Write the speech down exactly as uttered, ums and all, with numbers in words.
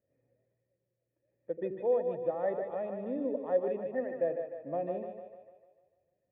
But before he died, I knew I would inherit that money.